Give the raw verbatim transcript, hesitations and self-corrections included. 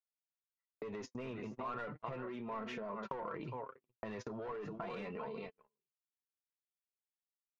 It is named in honor of Henry Marshall Torrey and is awarded biannually.